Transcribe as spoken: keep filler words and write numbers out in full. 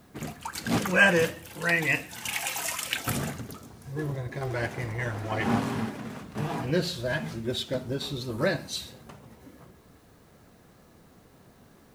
wet it, wring it. And then we're going to come back in here and wipe it. And this is actually just got, this is the rinse.